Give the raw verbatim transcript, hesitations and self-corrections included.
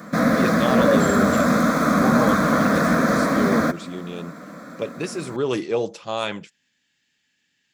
He is not only formal in contact with the Steelworkers Union, but this is really ill-timed